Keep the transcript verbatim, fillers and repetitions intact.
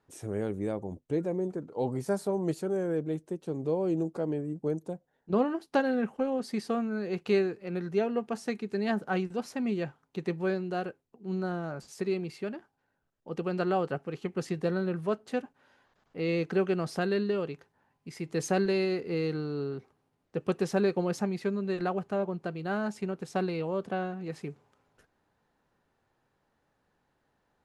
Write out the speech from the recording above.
Se me había olvidado completamente. O quizás son misiones de PlayStation dos y nunca me di cuenta. No, no, no están en el juego, si son, es que en el Diablo pasa que tenías, hay dos semillas que te pueden dar una serie de misiones o te pueden dar las otras. Por ejemplo, si te dan el Butcher, eh, creo que no sale el Leoric. Y si te sale el... Después te sale como esa misión donde el agua estaba contaminada, si no te sale otra y así.